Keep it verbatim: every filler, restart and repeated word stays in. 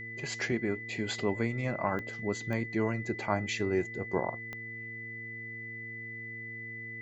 This tribute to Slovenian art was made during the time she lived abroad.